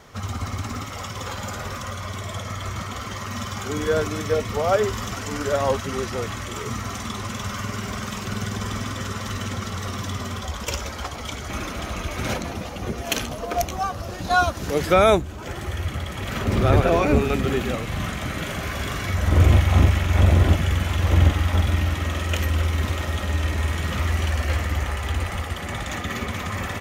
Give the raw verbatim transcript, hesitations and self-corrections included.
Goeie liga zwei, goeie Autorisation. Kom staan. Laat maar hoor, dan ben ik jou.